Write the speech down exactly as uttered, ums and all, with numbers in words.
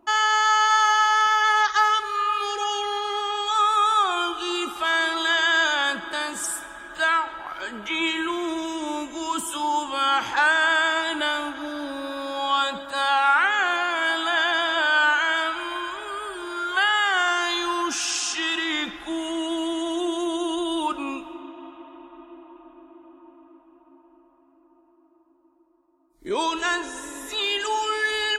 ينزل